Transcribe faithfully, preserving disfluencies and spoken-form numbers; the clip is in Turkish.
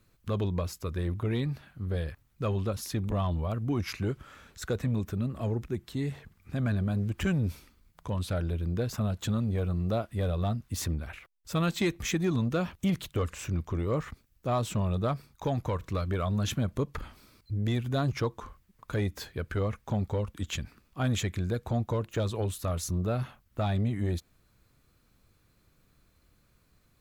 double bass'ta Dave Green ve davulda Steve Brown var. Bu üçlü Scott Hamilton'ın Avrupa'daki hemen hemen bütün konserlerinde sanatçının yanında yer alan isimler. Sanatçı yetmiş yedi yılında ilk dörtlüsünü kuruyor. Daha sonra da Concord'la bir anlaşma yapıp birden çok kayıt yapıyor Concord için. Aynı şekilde Concord Jazz All Stars'ında daimi üyesi.